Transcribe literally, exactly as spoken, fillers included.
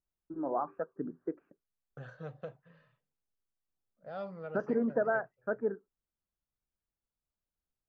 ما بعرفش اكتب السكشن. يا عم انا فاكر انت سكشن ايه؟ بقى، فاكر